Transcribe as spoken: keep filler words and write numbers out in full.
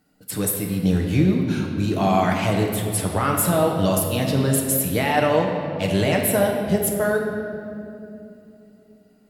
to a city near you. We are headed to Toronto, Los Angeles, Seattle, Atlanta, Pittsburgh,